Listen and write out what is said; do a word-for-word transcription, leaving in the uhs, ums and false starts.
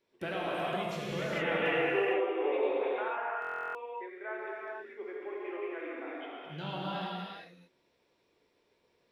Però Fabrizio, tu è un grande pubblico che poi ti rovina l'immagine. No, ma